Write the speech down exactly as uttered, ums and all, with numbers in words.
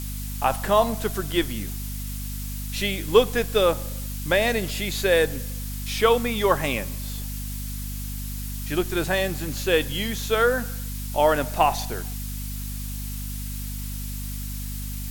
I've come to forgive you." She looked at the man and she said, "Show me your hands." She looked at his hands and said, "You, sir, are an imposter."